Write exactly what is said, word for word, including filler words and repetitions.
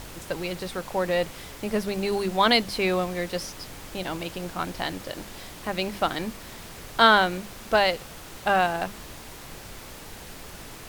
that we had just recorded because we knew we wanted to, and we were just, you know, making content and having fun. Um, but uh,